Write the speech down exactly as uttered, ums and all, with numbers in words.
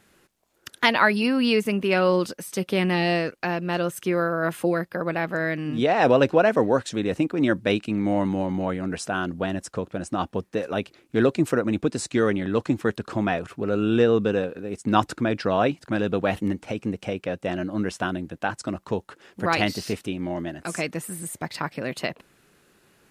And are you using the old stick in a, a metal skewer or a fork or whatever? And yeah, well, like whatever works really. I think when you're baking more and more and more, you understand when it's cooked, when it's not. But the, like you're looking for it, when you put the skewer in, you're looking for it to come out with a little bit of, it's not to come out dry, it's come out a little bit wet, and then taking the cake out then and understanding that that's going to cook for right. ten to fifteen more minutes. Okay, this is a spectacular tip.